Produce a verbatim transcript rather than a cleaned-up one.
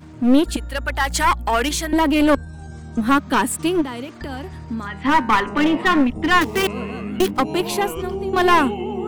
मी चित्रपटाच्या ऑडिशनला गेलो. हा कास्टिंग डायरेक्टर माझा बालपणीचा मित्र असेल ही अपेक्षाच नव्हती मला.